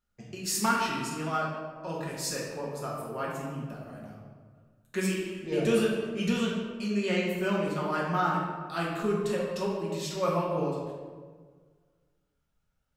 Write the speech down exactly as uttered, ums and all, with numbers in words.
he smashes, and you're like, okay, sick. What was that for? Why does he need that right now? Because he, yeah. he doesn't. He doesn't. In the eighth film, he's not like, man, I could t- totally destroy Hogwarts.